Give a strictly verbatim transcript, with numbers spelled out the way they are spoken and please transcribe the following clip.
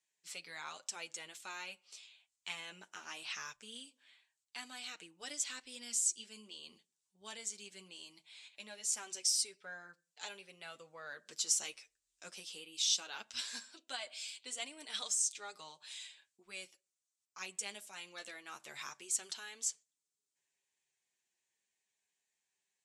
figure out, to identify, am I happy? Am I happy? What does happiness even mean? What does it even mean? I know this sounds like super, I don't even know the word, but just like, okay, Katie, shut up. But does anyone else struggle with identifying whether or not they're happy sometimes?